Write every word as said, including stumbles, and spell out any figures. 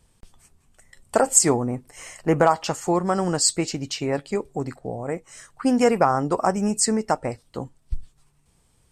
Trazione: le braccia formano una specie di cerchio o di cuore, quindi arrivando ad inizio metà petto.